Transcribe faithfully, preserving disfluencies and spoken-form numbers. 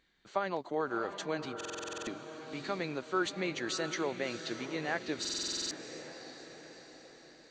Final quarter of twenty twenty-two, becoming the first major central bank to begin active